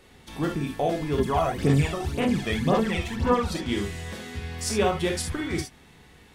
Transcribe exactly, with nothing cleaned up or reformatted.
Grippy all-wheel drive can handle anything Mother Nature throws at you. See objects previously